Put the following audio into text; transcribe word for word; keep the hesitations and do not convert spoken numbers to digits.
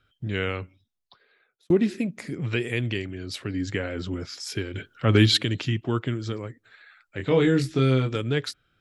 Yeah. So what do you think the end game is for these guys with Sid? Are they just going to keep working? Is it like, like, oh, here's the the next